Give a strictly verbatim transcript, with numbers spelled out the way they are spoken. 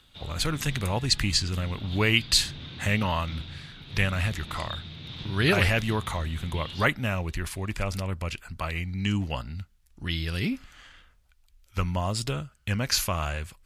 Well, I started thinking about all these pieces, and I went, wait, hang on. Dan, I have your car. Really? I have your car. You can go out right now with your forty thousand dollars budget and buy a new one. Really? The Mazda M X five